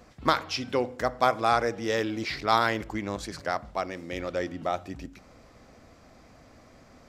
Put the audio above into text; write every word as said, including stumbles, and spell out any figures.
Ma ci tocca parlare di Elly Schlein, qui non si scappa nemmeno dai dibattiti